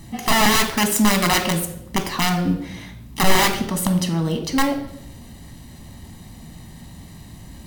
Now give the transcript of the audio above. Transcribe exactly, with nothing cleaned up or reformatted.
For me personally, the work has become that a lot of people seem to relate to it.